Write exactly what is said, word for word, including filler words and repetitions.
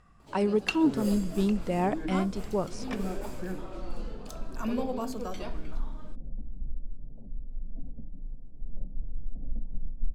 I recount on being there, and it was. 안 먹어봐서 나도 몰라.